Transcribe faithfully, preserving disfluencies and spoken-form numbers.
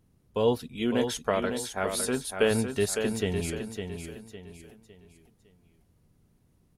Both Unix Both products Unix have products since have been since discontinued. Been discontinued.